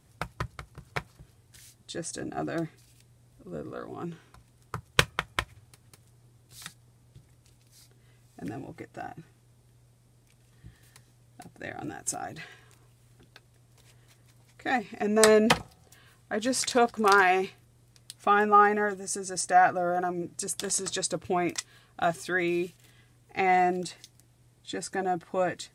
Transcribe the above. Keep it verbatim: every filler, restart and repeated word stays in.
just another littler one. And then we'll get that up there on that side. Okay, and then I just took my fine liner. This is a Staedtler, and I'm just, this is just a point uh, three, and just gonna put